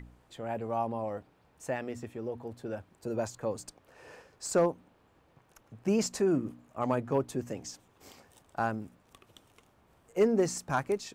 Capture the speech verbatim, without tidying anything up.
to Adorama or Sammy's if you're local to the, to the West Coast. So these two are my go-to things. Um, in this package,